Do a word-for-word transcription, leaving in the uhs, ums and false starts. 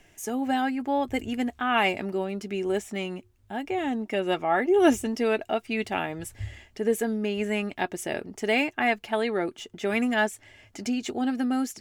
so valuable that even I am going to be listening again, because I've already listened to it a few times, to this amazing episode. Today, I have Kelly Roach joining us to teach one of the most